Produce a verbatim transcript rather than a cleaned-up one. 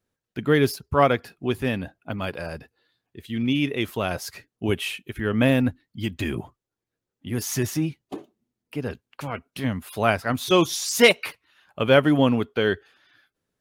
The greatest product within, I might add. If you need a flask, which if you're a man, you do. You a sissy? Get a goddamn flask. I'm so sick of everyone with their